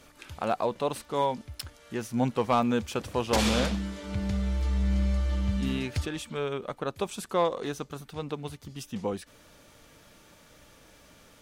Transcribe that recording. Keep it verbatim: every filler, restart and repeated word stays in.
ale autorsko jest zmontowany, przetworzony i chcieliśmy, akurat to wszystko jest zaprezentowane do muzyki Beastie Boys.